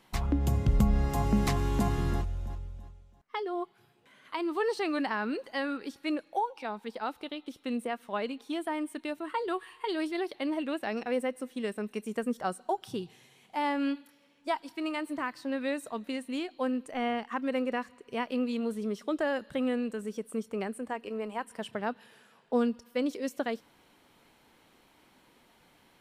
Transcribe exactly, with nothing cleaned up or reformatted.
Hallo, einen wunderschönen guten Abend. Ich bin unglaublich aufgeregt. Ich bin sehr freudig, hier sein zu dürfen. Hallo, hallo, ich will euch ein Hallo sagen, aber ihr seid so viele, sonst geht sich das nicht aus. Okay, ähm, ja, ich bin den ganzen Tag schon nervös, obviously, und äh, habe mir dann gedacht, ja, irgendwie muss ich mich runterbringen, dass ich jetzt nicht den ganzen Tag irgendwie ein Herzkasperl habe. Und wenn ich Österreich